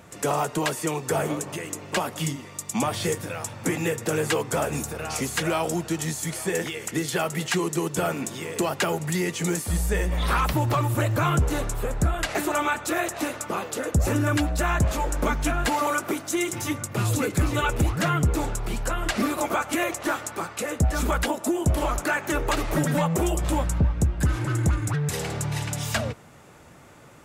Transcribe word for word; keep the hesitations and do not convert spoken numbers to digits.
Gare à toi si on gagne, Paki, machette, pénètre dans les organes. Je suis sur la route du succès, déjà habitué au Dodan. Toi t'as oublié, tu me suçais. Ah, faut pas nous fréquenter, elles sont la machette. C'est le muchacho, Paki pour le pichichi. Sous les crimes dans la picanto, nous qu'on paquette. J'suis pas trop courtois, gâté pas de pouvoir pour toi.